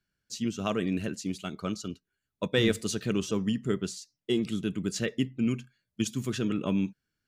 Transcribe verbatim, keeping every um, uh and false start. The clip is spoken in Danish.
time, så har du en en halv times lang content, og bagefter så kan du så repurpose enkelte, du kan tage et minut, hvis du for eksempel om